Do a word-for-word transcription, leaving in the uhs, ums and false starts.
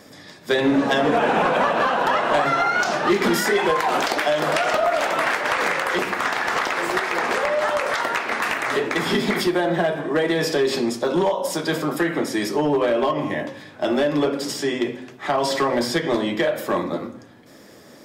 then um, uh, you can see that um, if, if, you, if you then had radio stations at lots of different frequencies all the way along here, and then look to see how strong a signal you get from them,